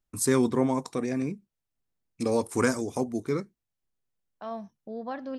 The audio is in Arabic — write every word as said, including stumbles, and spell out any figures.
رومانسية ودراما أكتر يعني، اللي هو فراق وحب وكده. اه، وبرضه